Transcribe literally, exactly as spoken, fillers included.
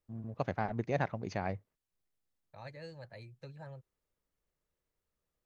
Ừ, có phải fan bê tê ét thật không bị trái? Có chứ, mà tại tôi fan